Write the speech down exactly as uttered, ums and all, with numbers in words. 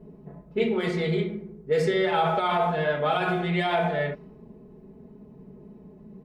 ठीक वैसे ही जैसे आपका बालाजी मीडिया